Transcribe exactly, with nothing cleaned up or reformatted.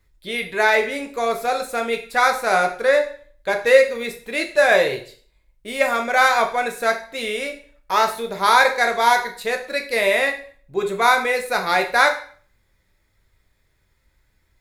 की driving कौशल समीक्षा सत्र कतेक विस्तृत अछि? ई हमरा अपन शक्ति आ सुधार करबाक क्षेत्रकेँ बुझबामे सहायता